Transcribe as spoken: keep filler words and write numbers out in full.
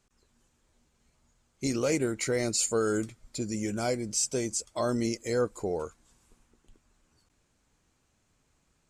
He later transferred to the United States Army Air Corps.